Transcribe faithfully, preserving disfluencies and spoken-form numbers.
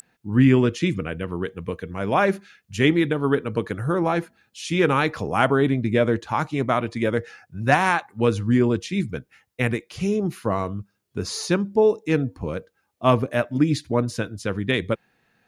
real achievement. I'd never written a book in my life. Jamie had never written a book in her life. She and I collaborating together, talking about it together, that was real achievement. And it came from the simple input of at least one sentence every day. But